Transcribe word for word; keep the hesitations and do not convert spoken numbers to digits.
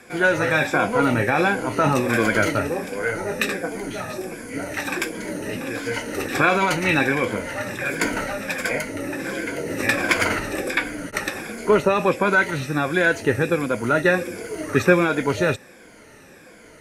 Biraz da kaçar, tanı megala, aptal hazırlığı da kaçar. Prada más mina que vos. Κώστα, όπως πάντα, άκρυσε στην αυλία έτσι και φέτος με τα πουλάκια. Πιστεύω να εντυπωσιάσει.